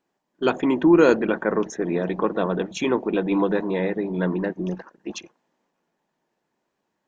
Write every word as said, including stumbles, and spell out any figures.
La finitura della carrozzeria ricordava da vicino quella dei moderni aerei laminati metallici.